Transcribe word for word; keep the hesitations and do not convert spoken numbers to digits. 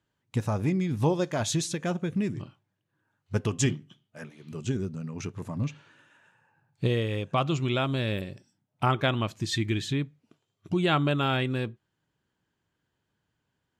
και θα δίνει δώδεκα assist σε κάθε παιχνίδι. Ναι. Με το G. Έλεγε με το G, δεν το εννοούσε προφανώς. Ε, πάντως μιλάμε, αν κάνουμε αυτή τη σύγκριση, που για μένα είναι